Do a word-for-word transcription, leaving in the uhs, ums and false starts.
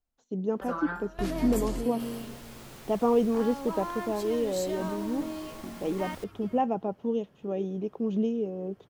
C'est bien pratique parce que si même en soi, tu as pas envie de manger ce que tu as préparé, heu, il y a deux jours, bah, il va ton plat va pas pourrir, tu vois? Il est congelé, heu, que